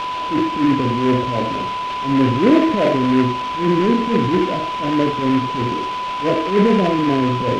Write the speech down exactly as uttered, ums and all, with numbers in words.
history the real problem. And the real problem is we need to reach a standard going to whatever I might say.